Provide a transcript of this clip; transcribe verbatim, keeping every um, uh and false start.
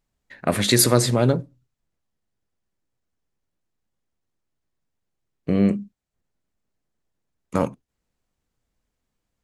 Aber verstehst du, was ich meine? Mhm. Ja.